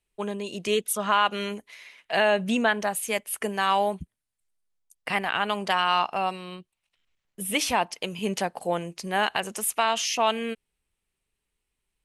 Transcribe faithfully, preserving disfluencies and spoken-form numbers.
ohne eine Idee zu haben, äh, wie man das jetzt genau, keine Ahnung, da ähm, sichert im Hintergrund, ne? Also das war schon